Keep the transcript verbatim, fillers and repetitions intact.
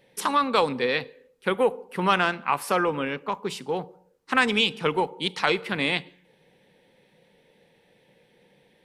상황 가운데 결국 교만한 압살롬을 꺾으시고 하나님이 결국 이 다윗 편에